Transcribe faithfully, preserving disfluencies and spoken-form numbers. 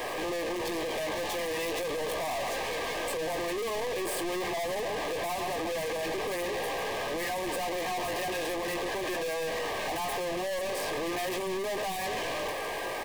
which is the temperature range of those parts. So what we do is we model the parts that we are going to create. We know exactly how much energy we need to put in there, and afterwards we measure in real time